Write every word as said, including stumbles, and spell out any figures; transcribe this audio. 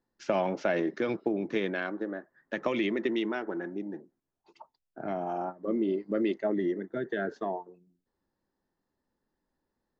ซองใส่เครื่องปรุงเทน้ำใช่ไหมแต่เกาหลีมันจะมีมากกว่านั้นนิดหนึ่งอ่าบะหมี่บะหมี่เกาหลีมันก็จะซอง